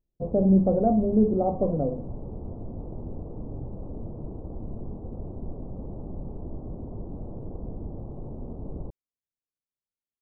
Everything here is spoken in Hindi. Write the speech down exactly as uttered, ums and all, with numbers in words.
सर नहीं पकड़ा, मुंह में गुलाब पकड़ा हुआ।